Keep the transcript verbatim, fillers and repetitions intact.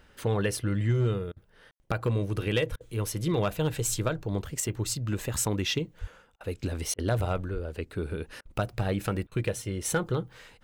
Fois, on laisse le lieu euh, pas comme on voudrait l'être. Et on s'est dit, mais on va faire un festival pour montrer que c'est possible de le faire sans déchets, avec de la vaisselle lavable, avec euh, pas de paille, enfin des trucs assez simples. Hein.